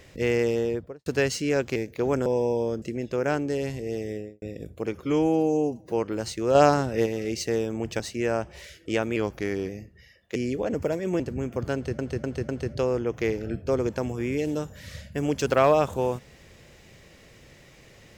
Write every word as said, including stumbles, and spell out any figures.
Eh, por eso te decía que, que bueno, un sentimiento grande eh, por el club, por la ciudad, eh, hice muchas idas y amigos que, que... Y bueno, para mí es muy, muy importante tante, tante, tante todo lo que, todo lo que estamos viviendo, es mucho trabajo.